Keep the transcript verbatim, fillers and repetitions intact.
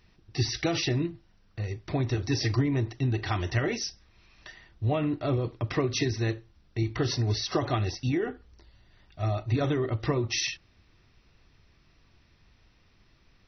discussion, a point of disagreement in the commentaries. One uh, approach is that a person was struck on his ear. Uh, the other approach